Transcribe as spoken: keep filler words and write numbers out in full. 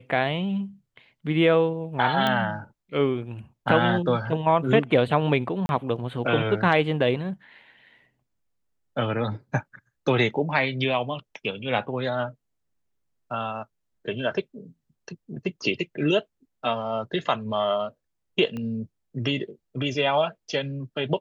cái video ngắn. À, Ừ, à trông tôi trông ngon phết, kiểu xong mình cũng học được một số công thức ờ hay trên đấy nữa. ờ được. Tôi thì cũng hay như ông á, kiểu như là tôi ờ, ờ, kiểu như là thích thích thích chỉ thích lướt ờ, cái phần mà hiện vi- video á trên Facebook